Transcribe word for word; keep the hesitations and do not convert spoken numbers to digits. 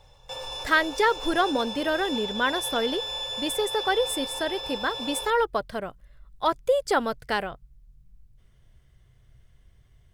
ଥାଞ୍ଜାଭୁର ମନ୍ଦିରର ନିର୍ମାଣ ଶୈଳୀ, ବିଶେଷ କରି ଶୀର୍ଷରେ ଥିବା ବିଶାଳ ପଥର, ଅତି ଚମତ୍କାର।